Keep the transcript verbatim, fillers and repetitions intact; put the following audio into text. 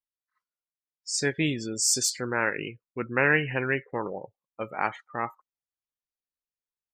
Cerese's sister Mary would marry Henry Cornwall of Ashcroft.